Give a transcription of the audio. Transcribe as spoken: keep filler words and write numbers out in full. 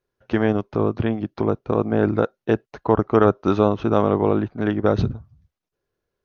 äkki meenutavad ringid tuletavad meelde, et kord kõrvetada saanud südamele pole lihtne ligi pääseda.